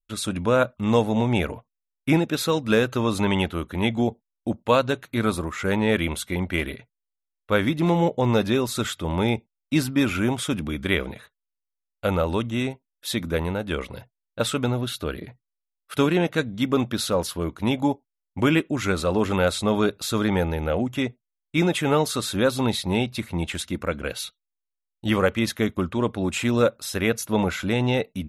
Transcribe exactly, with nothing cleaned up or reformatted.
судьба новому миру и написал для этого знаменитую книгу «Упадок и разрушение Римской империи». По-видимому, он надеялся, что мы избежим судьбы древних. Аналогии всегда ненадежны, особенно в истории. В то время как Гиббон писал свою книгу, были уже заложены основы современной науки и начинался связанный с ней технический прогресс. Европейская культура получила средства мышления и